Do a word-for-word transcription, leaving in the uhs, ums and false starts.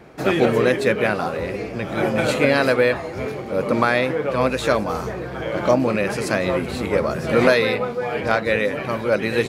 ပုံမလဲကျဲပြန်လာတယ်ဒီချင်းကလည်းပဲတမိုင်းတောင်းတစ်လျှောက်မှာကောင်းမွန်တဲ့ဆက်ဆံရေးရှိခဲ့ပါတယ်လွတ်လပ်ရေးထားခဲ့တဲ့၁၉၄၈